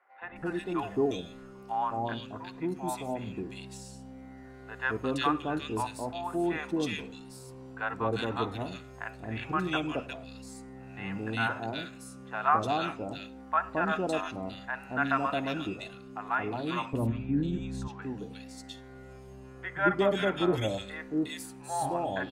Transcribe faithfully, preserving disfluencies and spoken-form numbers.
Heritage Dome on a cruciform base. The temple consists of four chambers, Garbhagriha and three mandapas, named as Jalanka, Pancharatna and Natamandira, aligned from east to west. The Garbhagriha is small